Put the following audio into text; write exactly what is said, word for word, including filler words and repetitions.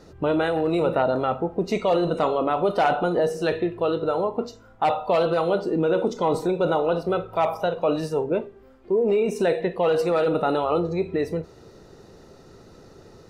मैं मैं वो नहीं बता रहा, मैं आपको कुछ ही कॉलेज बताऊंगा, मैं आपको चार पांच ऐसे सिलेक्टेड कॉलेज बताऊंगा, कुछ आप कॉलेज बताऊंगा, मतलब कुछ काउंसलिंग बताऊंगा जिसमें काफ़ी सारे कॉलेजेस हो गए, तो नई सिलेक्टेड कॉलेज के बारे में बताने वाला हूँ जिनकी प्लेसमेंट